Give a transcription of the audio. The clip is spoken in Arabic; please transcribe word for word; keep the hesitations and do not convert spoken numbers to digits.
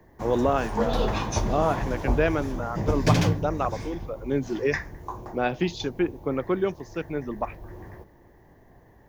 والله ف... اه احنا كان دايما عندنا البحر قدامنا على طول، فننزل ايه، ما فيش في... كنا كل يوم في الصيف ننزل بحر.